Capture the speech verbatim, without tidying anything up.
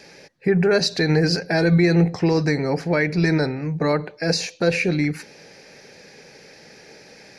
He dressed in his Arabian clothing of white linen brought especially for